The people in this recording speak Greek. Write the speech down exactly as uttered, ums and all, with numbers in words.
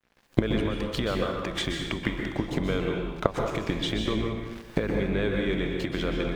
Μελισματική ανάπτυξη του ποιητικού κειμένου, καθώς και την σύντομη, ερμηνεύει η ελληνική βυζαντινή